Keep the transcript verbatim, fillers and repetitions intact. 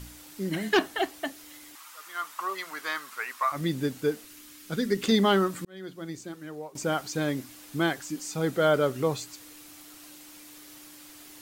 Mm-hmm. I mean, I'm green with envy, but I mean, the, the, I think the key moment for me was when he sent me a WhatsApp saying, Max, it's so bad I've lost